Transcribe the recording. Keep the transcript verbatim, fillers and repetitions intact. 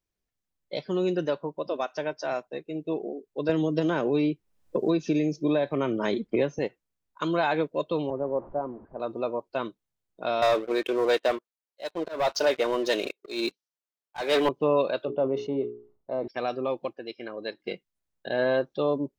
এখনো কিন্তু দেখো কত বাচ্চা কাচ্চা আছে, কিন্তু ও- ওদের মধ্যে না ওই ওই ফিলিংস গুলো এখন আর নাই, ঠিক আছে। আমরা আগে কত মজা করতাম, খেলাধুলা করতাম, আহ ঘুড়ি টুড়ি উড়াইতাম। এখনকার বাচ্চারা কেমন জানি ওই আগের মতো এতটা বেশি আহ, খেলাধুলাও করতে দেখি না ওদেরকে। আহ, তো